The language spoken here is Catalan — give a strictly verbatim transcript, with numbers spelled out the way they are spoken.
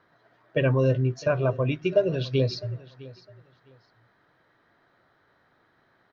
Per a modernitzar la política de l'Església.